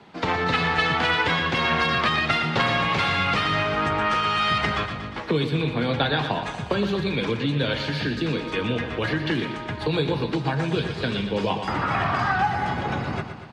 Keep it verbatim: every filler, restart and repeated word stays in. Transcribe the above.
各位听众朋友，大家好，欢迎收听美国之音的时事经纬节目，我是志远，从美国首都华盛顿向您播报。